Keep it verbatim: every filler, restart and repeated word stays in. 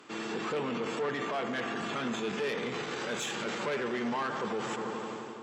equivalent to forty-five metric tons a day. That's a, quite a remarkable